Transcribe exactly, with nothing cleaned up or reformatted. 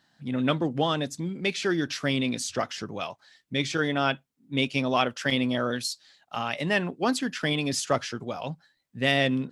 You know, number one, it's make sure your training is structured well. Make sure you're not making a lot of training errors. Uh, and then once your training is structured well, then